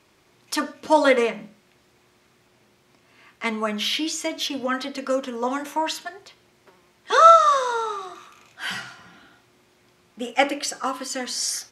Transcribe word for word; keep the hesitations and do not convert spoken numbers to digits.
to pull it in. And when she said she wanted to go to law enforcement, the ethics officer